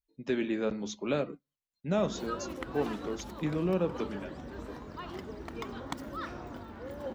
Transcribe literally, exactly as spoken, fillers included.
debilidad muscular, náuseas, vómitos y dolor abdominal.